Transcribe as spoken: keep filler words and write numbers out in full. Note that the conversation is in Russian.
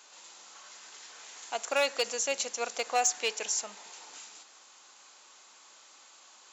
открой гдз четвертый класс петерсон